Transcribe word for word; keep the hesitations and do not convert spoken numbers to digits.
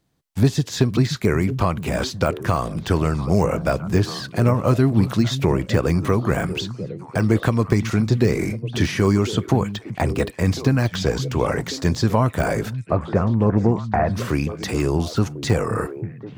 Visit simply scary podcast dot com to learn more about this and our other weekly storytelling programs, and become a patron today to show your support and get instant access to our extensive archive of downloadable ad-free tales of terror.